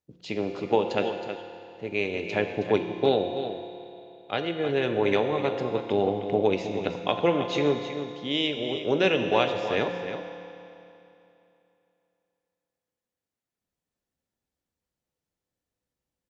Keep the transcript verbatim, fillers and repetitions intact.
지금 그거 자 되게 잘 보고 있고 아니면은 뭐 영화 같은 것도 보고 있습니다. 아 그럼 지금 비 오 오늘은 뭐 하셨어요?